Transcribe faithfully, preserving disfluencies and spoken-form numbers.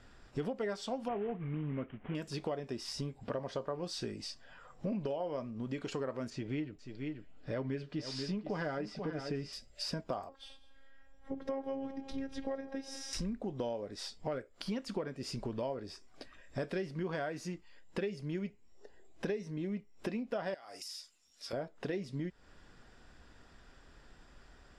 Eu vou pegar só o valor mínimo aqui, quinhentos e quarenta e cinco, para mostrar para vocês. Um dólar, no dia que eu estou gravando esse vídeo, esse vídeo é o mesmo que é cinco reais e cinquenta e seis centavos. Vou botar o valor de quinhentos e quarenta e cinco dólares. Olha, quinhentos e quarenta e cinco dólares é três mil reais e três mil e trinta reais, certo? três mil